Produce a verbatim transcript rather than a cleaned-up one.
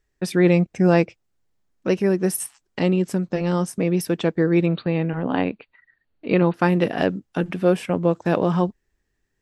just reading through like like you're like this, I need something else, maybe switch up your reading plan or like, you know, find a, a devotional book that will help